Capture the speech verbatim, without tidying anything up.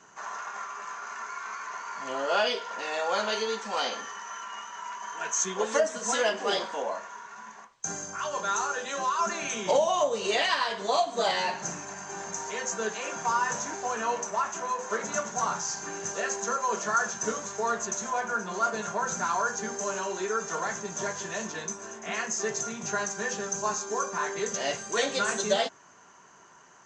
Alright, and what am I going to be playing? Let's see what well, first let's see what I'm playing for. How about a new Audi? Oh yeah, I'd love that. It's the A five two point oh Quattro Premium Plus. This turbocharged coupe sports a two hundred eleven horsepower, two point oh liter direct injection engine, and six speed transmission plus sport package. I think it's the